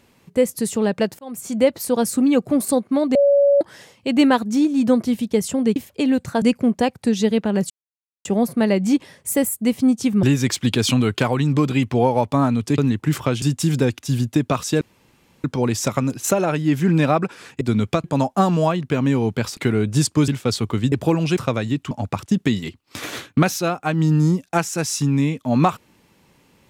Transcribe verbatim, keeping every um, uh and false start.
Le test sur la plateforme SIDEP sera soumis au consentement des et dès mardi, l'identification des et le trace des contacts gérés par la assurance maladie cesse définitivement. Les explications de Caroline Baudry pour Europe un à noter les plus fragiles d'activité partielle pour les salariés vulnérables et de ne pas pendant un mois. Il permet aux personnes que le dispositif face au Covid est prolongé, travailler tout en partie payé. Mahsa Amini assassiné en mars.